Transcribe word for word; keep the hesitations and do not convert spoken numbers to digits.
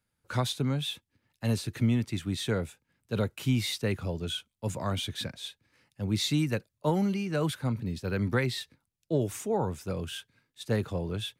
customers, and it's the communities we serve that are key stakeholders of our success. And we see that only those companies that embrace all four of those stakeholders